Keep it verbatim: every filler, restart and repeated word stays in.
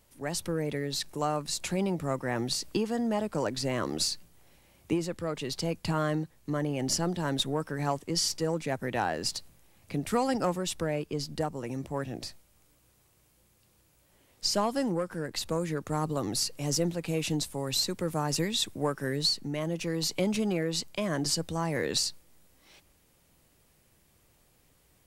respirators, gloves, training programs, even medical exams. These approaches take time, money, and sometimes worker health is still jeopardized. Controlling overspray is doubly important. Solving worker exposure problems has implications for supervisors, workers, managers, engineers, and suppliers.